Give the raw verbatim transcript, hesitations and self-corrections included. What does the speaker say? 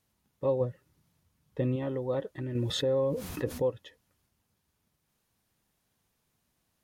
Power tenía lugar en el Museo de Porsche.